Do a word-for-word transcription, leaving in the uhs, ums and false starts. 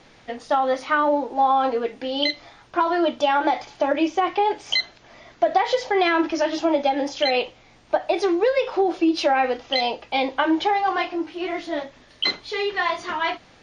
install this, how long it would be. Probably would down that to thirty seconds, but that's just for now because I just want to demonstrate. But it's a really cool feature, I would think, and I'm turning on my computer to show you guys how I